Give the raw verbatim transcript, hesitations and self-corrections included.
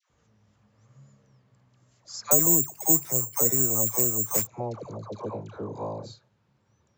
салют кухня в париже на той же просмотр на котором прервалось